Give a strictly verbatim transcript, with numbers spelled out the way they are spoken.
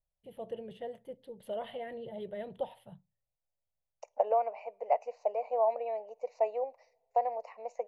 في فطير مشلتت، وبصراحة يعني هيبقى يوم تحفة. الله، انا بحب الاكل الفلاحي وعمري ما جيت الفيوم، فانا متحمسه